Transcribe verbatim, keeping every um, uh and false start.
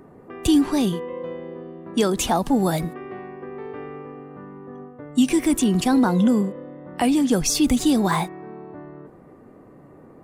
定位有条不紊，一个个紧张忙碌而又有序的夜晚，